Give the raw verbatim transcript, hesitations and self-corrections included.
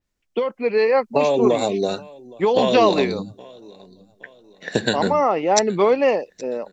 dört liraya yakmış Allah durmuş. Allah. Yolcu Allah alıyor. Allah. Ama yani böyle e,